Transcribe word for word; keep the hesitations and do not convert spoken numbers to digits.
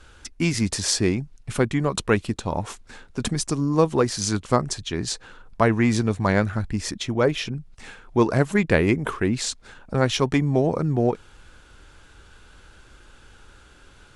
It's easy to see, if I do not break it off, that Mister Lovelace's advantages, by reason of my unhappy situation, will every day increase, and I shall be more and more